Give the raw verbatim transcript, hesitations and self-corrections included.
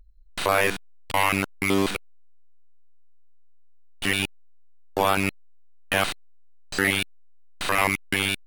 five, on, move. G, one, F, three, from, B.